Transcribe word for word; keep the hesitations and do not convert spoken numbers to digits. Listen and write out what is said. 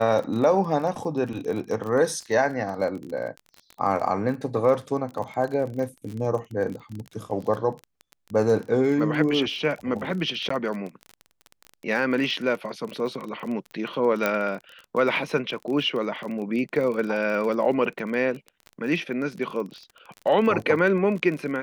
لو هناخد ال ال الريسك يعني على ال على, على ان انت تغير تونك او حاجه، مية في المية روح ل- لحمود طيخه وجرب بدل ما بحبش ايوه. الشعب ما بحبش الشعبي عموما. يعني أنا ماليش لا في عصام صاصا ولا حمو الطيخة ولا ولا حسن شاكوش ولا حمو بيكا ولا ولا عمر كمال. ماليش في الناس دي خالص. عمر هو طب كمال ممكن سمعت